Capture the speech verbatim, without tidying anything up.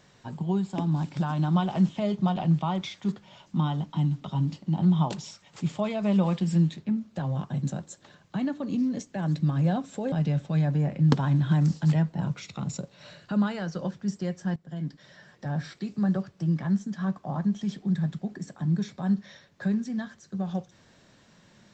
Größer, mal kleiner, mal ein Feld, mal ein Waldstück, mal ein Brand in einem Haus. Die Feuerwehrleute sind im Dauereinsatz. Einer von ihnen ist Bernd Meyer, bei der Feuerwehr in Weinheim an der Bergstraße. Herr Meyer, so oft wie es derzeit brennt, da steht man doch den ganzen Tag ordentlich unter Druck, ist angespannt. Können Sie nachts überhaupt